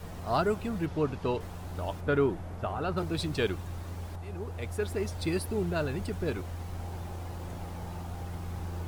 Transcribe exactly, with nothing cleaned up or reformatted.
ఆరోగ్యం రిపోర్టుతో డాక్టరు చాలా సంతోషించారు. నేను ఎక్సర్సైజ్ చేస్తూ ఉండాలని చెప్పారు.